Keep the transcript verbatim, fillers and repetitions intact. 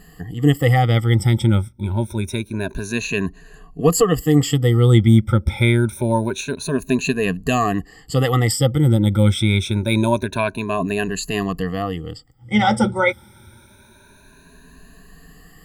Even if they have every intention of, you know, hopefully taking that position, what sort of things should they really be prepared for? What sh- sort of things should they have done so that when they step into that negotiation, they know what they're talking about and they understand what their value is? You know, it's a great